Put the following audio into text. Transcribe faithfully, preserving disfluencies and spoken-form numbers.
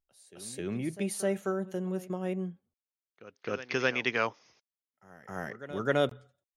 assume you'd be safer than with Maiden. Good, good, because I need to go. All right, all right. We're gonna, we're gonna